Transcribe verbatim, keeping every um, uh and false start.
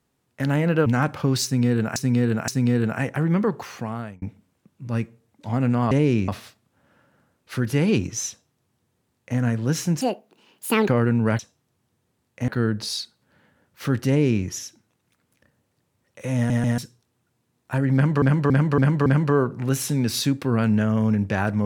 And I ended up not posting it and posting it and posting it. And I, I remember crying like on and off days, for days. And I listened to Soundgarden records for days. And I remember, remember, remember, remember, remember listening to Super Unknown and Bad Motor.